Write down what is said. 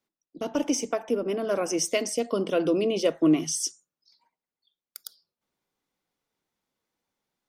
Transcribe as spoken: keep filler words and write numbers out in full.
Va participar activament en la resistència contra el domini japonès.